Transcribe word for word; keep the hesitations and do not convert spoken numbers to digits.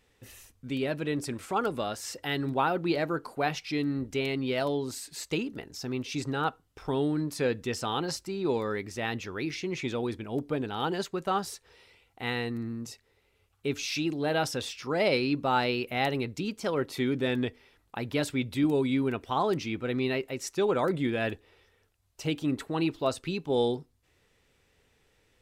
the evidence in front of us, and why would we ever question Danielle's statements? I mean, she's not prone to dishonesty or exaggeration. She's always been open and honest with us. And if she led us astray by adding a detail or two, then I guess we do owe you an apology. But I mean, I, I still would argue that taking twenty plus people